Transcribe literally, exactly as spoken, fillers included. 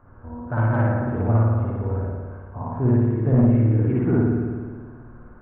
大概九万五千多人，啊，是行政区的一次